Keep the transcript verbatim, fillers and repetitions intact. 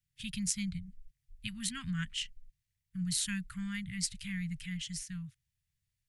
She consented. It was not much, and was so kind as to carry the cash herself.